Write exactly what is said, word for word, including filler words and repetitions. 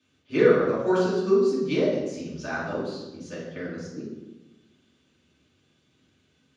Here are the horse's hoofs again, it seems, Athos, he said carelessly.